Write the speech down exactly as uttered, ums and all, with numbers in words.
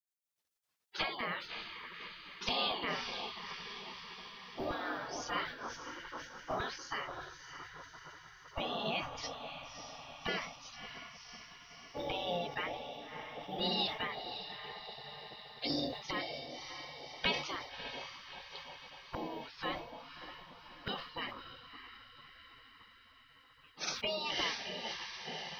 Spelen.